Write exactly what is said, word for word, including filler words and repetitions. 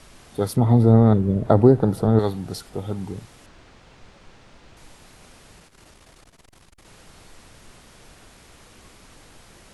كنت اسمعهم زمان يعني. ابويا كان بيسمعني غصب بس كنت بحبه يعني.